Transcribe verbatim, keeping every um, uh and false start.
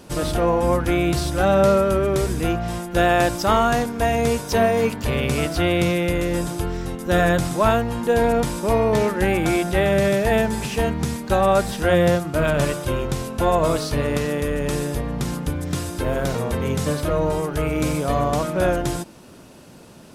the story slowly, that I may take it in, that wonderful redemption, God's remedy for sin. Tell me the story often,